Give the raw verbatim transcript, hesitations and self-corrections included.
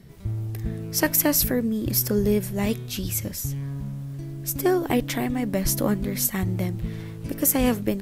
Success for me is to live like Jesus. Still, I try my best to understand them because I have been